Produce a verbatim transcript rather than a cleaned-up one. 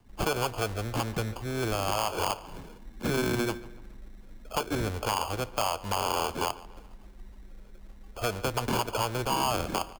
เพื่อนของผมผมทำเต็มที่แล้วคือคนอื่นกว่าเขาจะตัดมาผมจะบังคับเขาไม่ได้